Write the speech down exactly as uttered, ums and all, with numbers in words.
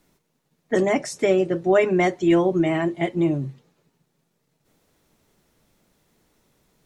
The next day the boy met the old man at noon.